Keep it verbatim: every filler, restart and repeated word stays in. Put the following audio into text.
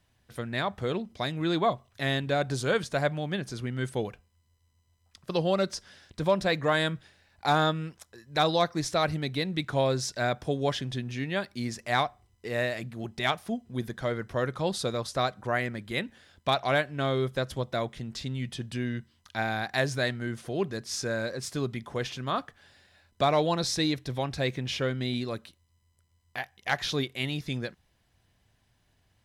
For now, Poeltl playing really well and uh, deserves to have more minutes as we move forward. For the Hornets, Devontae Graham, um, they'll likely start him again because uh, Paul Washington Junior is out uh, or doubtful with the COVID protocol, so they'll start Graham again. But I don't know if that's what they'll continue to do uh, as they move forward. That's uh, it's still a big question mark. But I want to see if Devontae can show me like a- actually anything that